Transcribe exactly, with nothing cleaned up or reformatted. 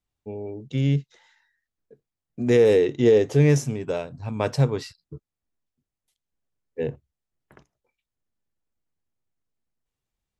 고기. 네, 예, 정했습니다. 한번 맞춰보시죠. 네.